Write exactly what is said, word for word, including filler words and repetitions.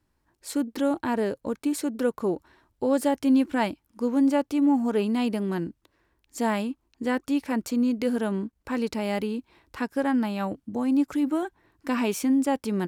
शूद्र आरो अतिशूद्रखौ अजातिनिफ्राय गुबुन जाति महरै नायदोंमोन, जाय जाति खान्थिनि दोहोरोम फालिथायारि थाखो रान्नायाव बयनिख्रुइबो गाहायसिन जातिमोन।